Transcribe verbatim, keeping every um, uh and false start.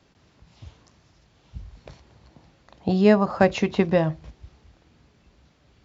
ева хочу тебя